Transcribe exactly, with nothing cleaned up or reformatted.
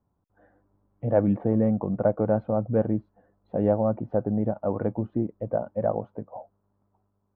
Erabiltzaileen kontrako erasoak, berriz, zailagoak izaten dira aurreikusi eta eragozteko.